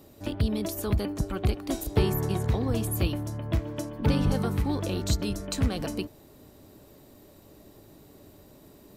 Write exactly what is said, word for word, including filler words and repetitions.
the image so that the protected space is always safe. They have a full H D two megapixel